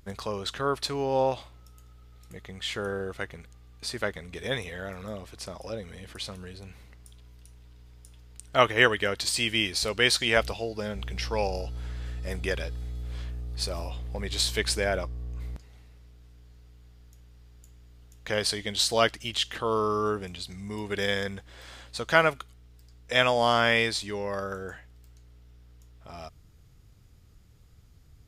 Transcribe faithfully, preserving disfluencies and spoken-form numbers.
Then close curve tool, making sure if I can see if I can get in here. I don't know if it's not letting me for some reason. Okay, here we go, to C Vs. So basically you have to hold in control and get it. So let me just fix that up. Okay, so you can just select each curve and just move it in. So kind of analyze your uh,